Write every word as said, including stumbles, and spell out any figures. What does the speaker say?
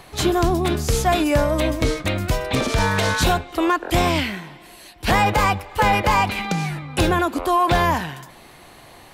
non sei io. Chotto matte, playback, playback. 이만 오고 또 봐.